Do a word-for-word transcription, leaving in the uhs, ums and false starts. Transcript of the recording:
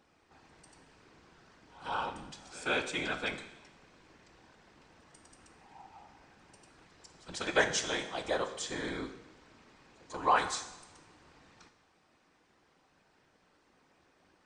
and thirteen, I think. Until eventually I get up to the right.